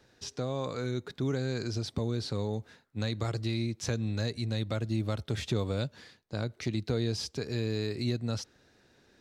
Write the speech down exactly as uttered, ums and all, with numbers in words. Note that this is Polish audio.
to, które zespoły są najbardziej cenne i najbardziej wartościowe, tak? Czyli to jest jedna z